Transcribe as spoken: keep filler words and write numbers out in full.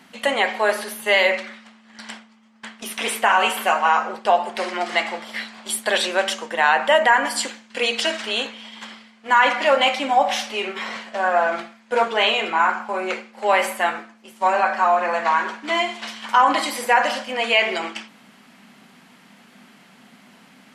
pitanja koje su se iskristalisala u toku tog mog nekog istraživačkog rada. Danas ću pričati najpre o nekim opštim um, problemima koje, koje sam izdvojila kao relevantne, a onda ću se zadržati na jednom